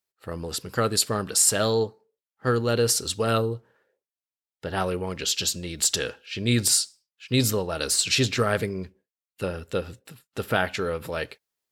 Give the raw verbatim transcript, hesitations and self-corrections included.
from Melissa McCarthy's farm to sell her lettuce as well. But Ali Wong just, just needs to, she needs, she needs the lettuce. So she's driving the, the, the factor of like,